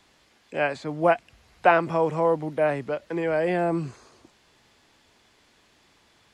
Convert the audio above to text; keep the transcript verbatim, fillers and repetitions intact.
Yeah, it's a wet, damp, old, horrible day. But anyway, um,